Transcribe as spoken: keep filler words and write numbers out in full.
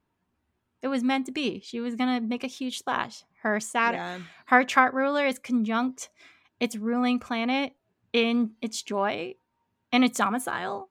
It was meant to be. She was going to make a huge splash. Her Saturn, yeah. her chart ruler is conjunct its ruling planet in its joy and its domicile.